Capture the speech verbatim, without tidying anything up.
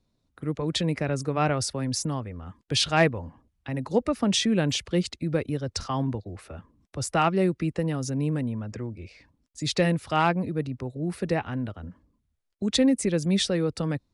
Grupa učenika razgovara o svojim snovima. Beschreibung. Eine Gruppe von Schülern spricht über ihre Traumberufe. Postavljaju pitanja o zanimanjima drugih. Sie stellen Fragen über die Berufe der anderen. Učenici razmišljaju o tome